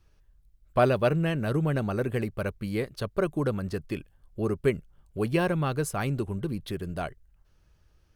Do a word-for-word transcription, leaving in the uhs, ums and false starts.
பல வர்ண நறுமண மலர்களைப் பரப்பிய சப்ரகூட மஞ்சத்தில் ஒரு பெண் ஒய்யாரமாக சாய்ந்து கொண்டு வீற்றிருந்தாள்.